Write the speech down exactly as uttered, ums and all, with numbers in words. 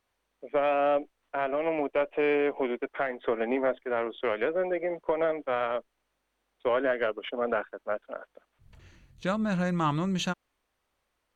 و الان مدت حدود پنج سال و نیم هست که در استرالیا زندگی میکنم و سوالی اگر باشه من در خدمتتون هستم. جناب مهرائیل ممنون میشم.